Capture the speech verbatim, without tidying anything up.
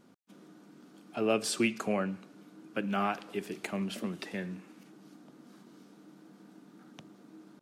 I love sweet corn, but not if it comes from a tin.